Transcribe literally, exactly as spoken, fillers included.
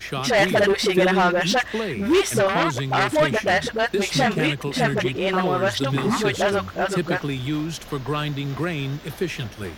saját felelősségére hallgassa, viszont a folytatásokat még semmi, sem pedig én nem olvastam, úgyhogy azok, azokat